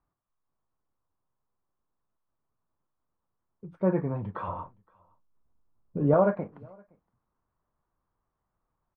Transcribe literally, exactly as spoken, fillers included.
使いたくないのか。柔らかい。